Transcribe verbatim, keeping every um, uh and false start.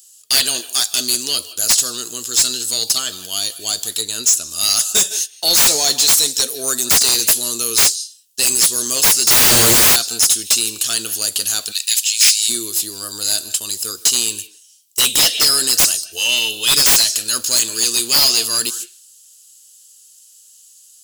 I don't, I, I mean, look, best tournament win percentage of all time. Why why pick against them? Uh, also, I just think that Oregon State, it's one of those things where most of the time when this happens to a team, kind of like it happened to F G C U, if you remember that in twenty thirteen, they get there and it's like, whoa, wait a second, they're playing really well. They've already